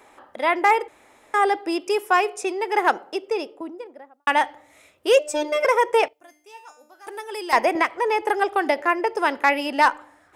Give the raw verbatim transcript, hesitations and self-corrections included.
രണ്ടായിരത്തി നാല് P T five ചിഹ്നഗ്രഹം ഇത്തിരി കുഞ്ഞൻ ഗ്രഹമാണ്. ഈ ചിഹ്നഗ്രഹത്തെ പ്രത്യേക ഉപകരണങ്ങളില്ലാതെ നഗ്നനേത്രങ്ങൾ കൊണ്ട് കണ്ടെത്തുവാൻ കഴിയില്ല.